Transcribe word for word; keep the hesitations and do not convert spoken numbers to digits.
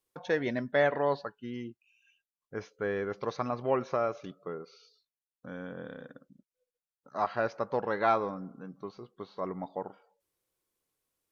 coche, vienen perros aquí, este, destrozan las bolsas y pues, eh, ajá, está todo regado, entonces pues a lo mejor